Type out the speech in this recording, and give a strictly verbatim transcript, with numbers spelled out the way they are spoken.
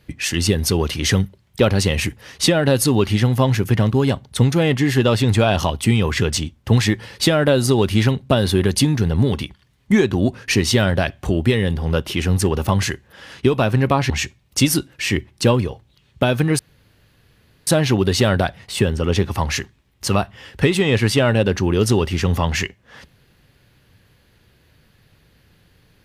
实现自我提升。调查显示，新二代自我提升方式非常多样，从专业知识到兴趣爱好均有涉及。同时，新二代的自我提升伴随着精准的目的。阅读是新二代普遍认同的提升自我的方式，有 百分之八十 是，其次是交友， 百分之三十五 的新二代选择了这个方式。此外，培训也是新二代的主流自我提升方式。